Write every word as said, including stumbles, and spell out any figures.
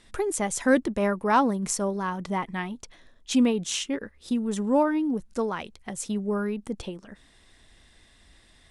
Princess heard the bear growling so loud that night, she made sure he was roaring with delight as he worried the tailor.